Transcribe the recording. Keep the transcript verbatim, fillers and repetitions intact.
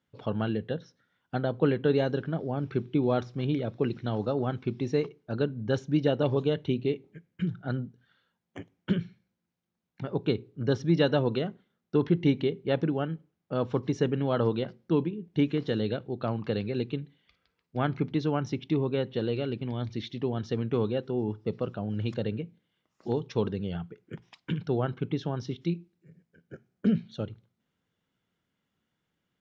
Formal letters. And आपको letter याद रखना वन फिफ्टी वर्ड्स में ही आपको लिखना होगा। वन फिफ्टी से अगर दस भी ज़्यादा हो गया ठीक है, ओके दस भी ज़्यादा हो गया तो फिर ठीक है, या फिर वन फोर्टी सेवन वर्ड हो गया तो भी ठीक है चलेगा, वो काउंट करेंगे। लेकिन वन फिफ्टी से वन सिक्सटी हो गया चलेगा, लेकिन one sixty two one seventy हो गया तो पेपर काउंट नहीं करेंगे, वो छोड़ देंगे यहाँ पे। तो वन फिफ्टी से वन सिक्सटी सॉरी